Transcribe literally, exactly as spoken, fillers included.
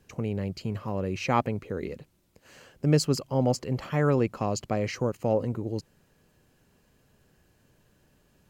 twenty nineteen holiday shopping period. The miss was almost entirely caused by a shortfall in Google's